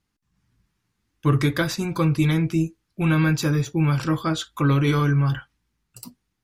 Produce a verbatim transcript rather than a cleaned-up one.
porque casi incontinenti una mancha de espumas rojas coloreó el mar.